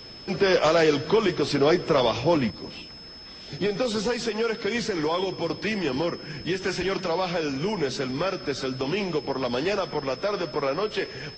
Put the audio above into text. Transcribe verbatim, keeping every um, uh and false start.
Ahora hay alcohólicos, sino hay trabajólicos. Y entonces hay señores que dicen, lo hago por ti, mi amor. Y este señor trabaja el lunes, el martes, el domingo, por la mañana, por la tarde, por la noche.